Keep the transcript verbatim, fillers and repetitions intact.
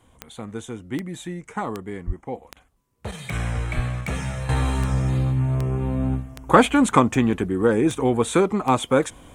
And this is B B C Caribbean Report. Questions continue to be raised over certain aspects